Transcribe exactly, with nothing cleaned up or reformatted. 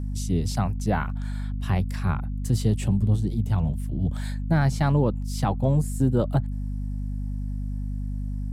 写上架、排卡，这些全部都是一条龙服务。那像如果小公司的呃